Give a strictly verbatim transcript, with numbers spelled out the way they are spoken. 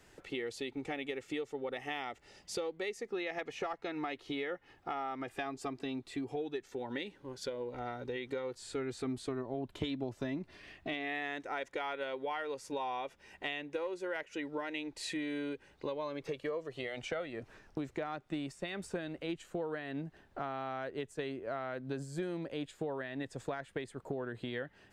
here so you can kind of get a feel for what I have. So basically I have a shotgun mic here. Um, I found something to hold it for me. So uh, there you go. It's sort of some sort of old cable thing. And I've got a wireless lav, and those are actually running to, well, let me take you over here and show you. We've got the Samson H four N. Uh, it's a uh, the Zoom H four N. It's a flash-based recorder here.